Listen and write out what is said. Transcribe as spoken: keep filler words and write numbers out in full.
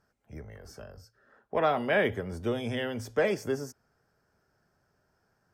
Yumiya says. What are Americans doing here in space? This is